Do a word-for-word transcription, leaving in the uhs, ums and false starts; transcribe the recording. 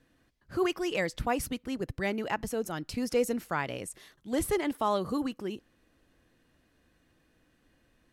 Who Weekly airs twice weekly with brand new episodes on Tuesdays and Fridays. Listen and follow Who Weekly